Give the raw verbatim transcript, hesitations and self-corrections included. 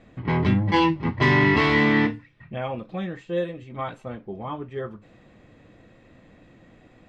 Now on the cleaner settings, you might think, well, why would you ever